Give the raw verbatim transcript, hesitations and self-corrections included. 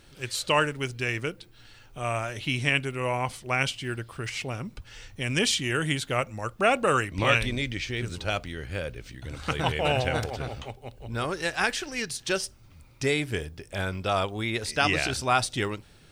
It started with David. Uh, he handed it off last year to Chris Schlemp, and this year he's got Mark Bradbury playing. Mark, you need to shave the top of your head if you're going to play David Templeton. No, actually, it's just David, and uh, we established yeah. this last year.